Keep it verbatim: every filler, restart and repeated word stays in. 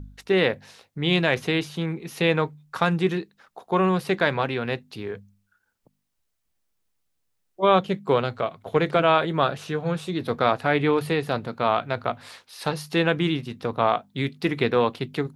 して、見えない精神性の感じる心の世界もあるよねっていう。ここは結構なんか、これから今、資本主義とか大量生産とか、なんかサステナビリティとか言ってるけど、結局